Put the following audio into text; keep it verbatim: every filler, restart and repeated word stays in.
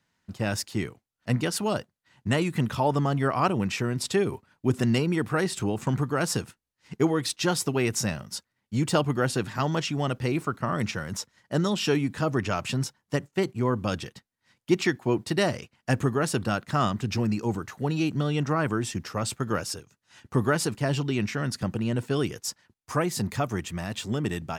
Podcast Q. And guess what? Now you can call them on your auto insurance too with the Name Your Price tool from Progressive. It works just the way it sounds. You tell Progressive how much you want to pay for car insurance, and they'll show you coverage options that fit your budget. Get your quote today at Progressive dot com to join the over twenty-eight million drivers who trust Progressive. Progressive Casualty Insurance Company and Affiliates. Price and coverage match limited by